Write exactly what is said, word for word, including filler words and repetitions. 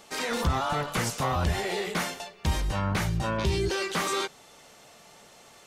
Rock this party.